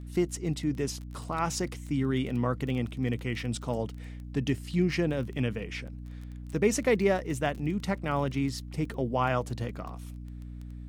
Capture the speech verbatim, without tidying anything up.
fits into this classic theory in marketing and communications called the diffusion of innovation. The basic idea is that new technologies take a while to take off.